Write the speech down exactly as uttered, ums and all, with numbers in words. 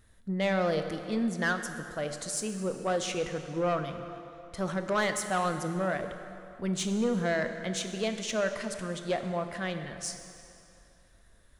narrowly at the ins and outs of the place to see who it was she had heard groaning, till her glance fell on Zumurrud, when she knew her, and she began to show her customers yet more kindness.